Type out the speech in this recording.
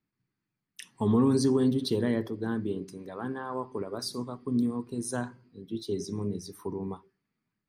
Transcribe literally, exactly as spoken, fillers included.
Omulunzi w'enjuki era yatugambye nti nga banaawakula basooka kunyookeza enjuki ezimu ne zifuluma.